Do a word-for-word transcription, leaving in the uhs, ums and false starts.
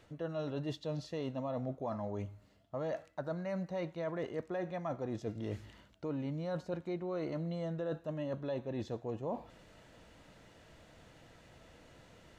Internal resistance છે એ તમારે મૂકવાનો હોય. હવે આ તમને એમ થાય કે આપણે એપ્લાય કેમાં કરી શકીએ, તો લિનિયર સર્કિટ હોય એમની અંદર જ તમે એપ્લાય કરી શકો છો.